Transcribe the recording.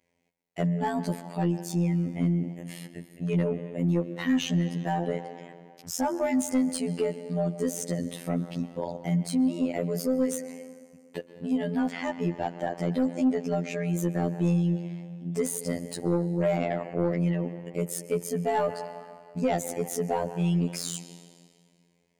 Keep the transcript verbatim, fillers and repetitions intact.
amount of quality and, and you know, and you're passionate about it. Some brands tend to get more distant from people, and to me, I was always, you know, not happy about that. I don't think that luxury is about being distant or rare, or, you know, it's it's about, yes, it's about being extreme.